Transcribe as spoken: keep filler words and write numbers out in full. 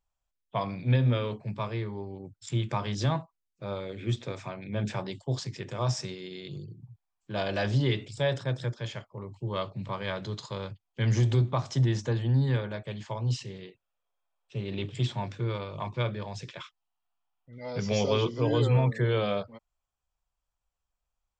Enfin, même euh, comparé au prix parisien, euh, juste, enfin, même faire des courses, et cetera, c'est, la, la vie est très, très, très, très chère pour le coup, à comparer à d'autres, euh, même juste d'autres parties des États-Unis. Euh, la Californie, c'est, c'est- les prix sont un peu, euh, un peu aberrants, c'est clair. Ouais, Mais c'est bon, ça, j'ai heure- vu. heureusement que, euh, euh, ouais.